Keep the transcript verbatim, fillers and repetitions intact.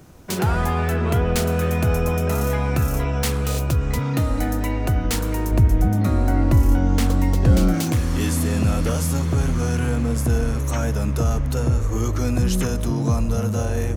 Ізден адастық бір-бірімізді қайдан таптық, өкінішті туғандардай